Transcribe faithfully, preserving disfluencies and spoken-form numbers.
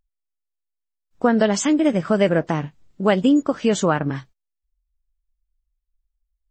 Cuando la sangre dejó de brotar, Walding cogió su arma.